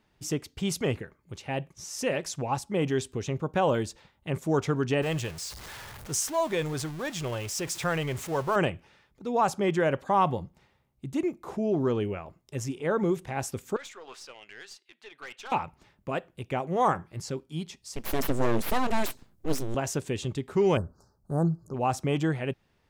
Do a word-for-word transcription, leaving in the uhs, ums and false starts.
six Peacemaker, which had six Wasp Majors pushing propellers and four turbojet engines. The slogan was originally six turning and four burning, but the Wasp Major had a problem. It didn't cool really well. As the air moved past the first row of cylinders, it did a great job, but it got warm, and so each successive row of cylinders was less efficient at cooling. And the Wasp Major had a